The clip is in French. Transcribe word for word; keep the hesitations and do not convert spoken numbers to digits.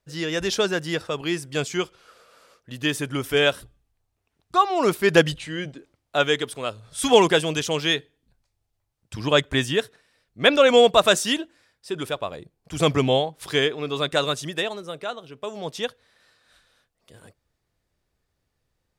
dire, il y a des choses à dire, Fabrice, bien sûr. L'idée, c'est de le faire comme on le fait d'habitude, avec, parce qu'on a souvent l'occasion d'échanger, toujours avec plaisir, même dans les moments pas faciles, c'est de le faire pareil. Tout simplement, frais, on est dans un cadre intimiste. D'ailleurs, on est dans un cadre, je vais pas vous mentir,